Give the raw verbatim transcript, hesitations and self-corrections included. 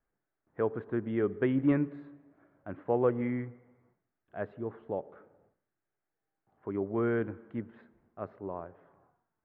Help us to be obedient and follow you as your flock. For your word gives us life.